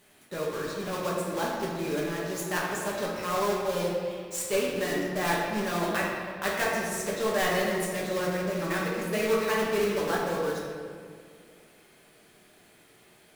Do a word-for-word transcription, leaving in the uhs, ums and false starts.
leftovers, you know, what's left of you. And I just, that was such a powerful statement that, you know, I, I've got to schedule that in and schedule everything around because they were kind of getting the leftovers.